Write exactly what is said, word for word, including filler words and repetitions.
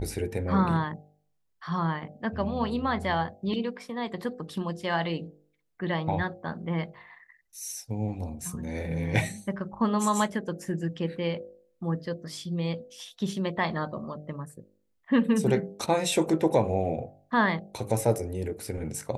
する手間より。はい。はい。なんかもう今じゃ入力しないとちょっと気持ち悪いぐらいになったんで。そうなんですね。だからこのままちょっと続けて、もうちょっと締め、引き締めたいなと思ってます。それ、感触とかもはい。欠かさず入力するんですか？